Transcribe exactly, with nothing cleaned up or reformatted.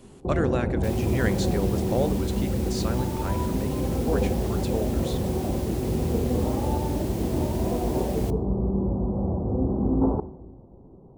Utter lack of engineering skill was all that was keeping the Silent Pine from making a fortune for its holders.